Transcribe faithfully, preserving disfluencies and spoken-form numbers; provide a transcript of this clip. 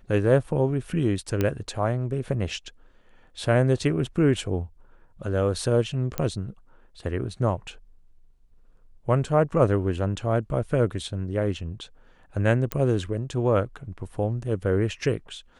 They therefore refused to let the tying be finished, saying that it was brutal, although a surgeon present said it was not. One tied brother was untied by Ferguson, the agent, and then the brothers went to work and performed their various tricks